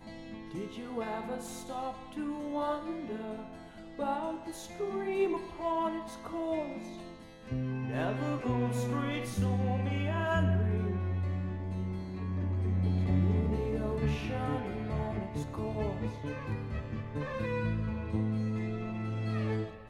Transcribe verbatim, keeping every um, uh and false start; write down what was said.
Did you ever stop to wonder about the stream upon its course? Never go straight, so meandering into the ocean on its course.